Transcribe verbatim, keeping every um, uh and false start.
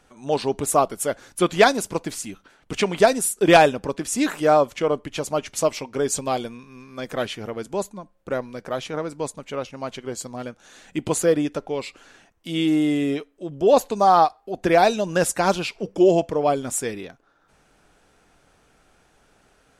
можу описати. Це, це от Яніс проти всіх. Причому Яніс реально проти всіх. Я вчора під час матчу писав, що Грейсон Аллен найкращий гравець Бостона. Прям найкращий гравець Бостона в вчорашньому матчі Грейсон Аллен. І по серії також. І у Бостона от реально не скажеш, у кого провальна серія.